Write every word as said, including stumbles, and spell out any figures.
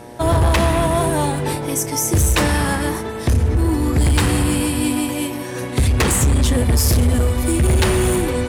Oh, est-ce que c'est ça, mourir? Et si je veux survivre?